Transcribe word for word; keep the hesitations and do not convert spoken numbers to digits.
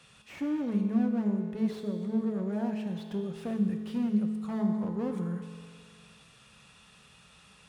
Surely no one would be so rude or rash as to offend the king of Congo River.